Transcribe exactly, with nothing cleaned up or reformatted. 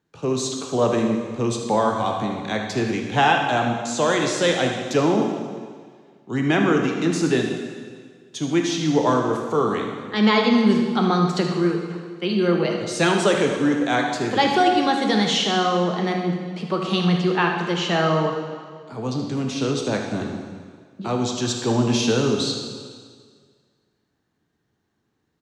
post-clubbing, post-bar hopping activity. Pat, I'm sorry to say I don't remember the incident to which you are referring. I imagine he was amongst a group that you were with. It sounds like a group activity. But I feel like you must have done a show and then people came with you after the show. I wasn't doing shows back then. I was just going to shows.